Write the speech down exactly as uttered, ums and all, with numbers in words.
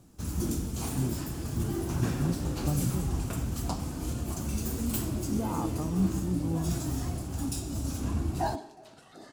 亚当斯多。